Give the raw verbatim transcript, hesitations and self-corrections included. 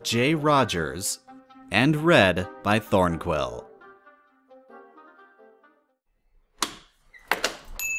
J. Rogers, and read by Thornquill.